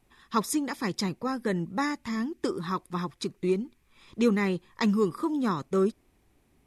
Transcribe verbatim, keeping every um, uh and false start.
học sinh đã phải trải qua gần ba tháng tự học và học trực tuyến. Điều này ảnh hưởng không nhỏ tới